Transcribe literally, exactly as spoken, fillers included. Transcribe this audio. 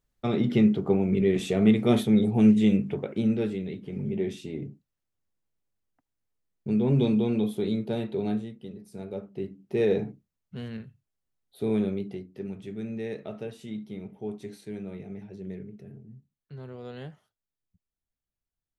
あの意見とかも見れるし、アメリカの人も日本人とかインド人の意見も見れるし、どんどんどんどんそうインターネット同じ意見でつながっていって、うん。そういうのを見ていって、もう自分で新しい意見を構築するのをやめ始めるみたいなね。なるほどね。